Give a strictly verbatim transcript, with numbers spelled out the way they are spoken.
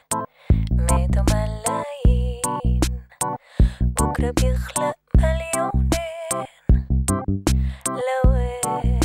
متملئين بكرة بيخلق مليونين لو